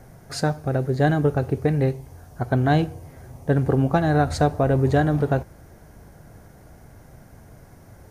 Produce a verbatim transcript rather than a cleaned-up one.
raksa pada bejana berkaki pendek akan naik dan permukaan air raksa pada bejana berkaki